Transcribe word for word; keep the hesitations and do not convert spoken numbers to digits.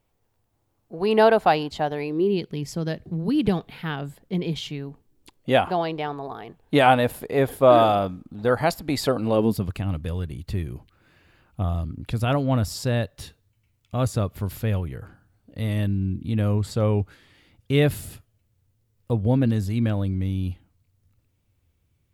we notify each other immediately so that we don't have an issue yeah. going down the line. Yeah, and if, if uh, there has to be certain levels of accountability too, because um, I don't want to set us up for failure. And, you know, so if a woman is emailing me